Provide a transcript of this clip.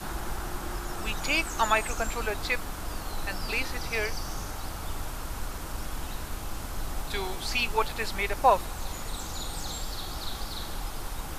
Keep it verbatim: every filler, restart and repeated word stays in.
We take a microcontroller chip and place it here to see what it is made up of.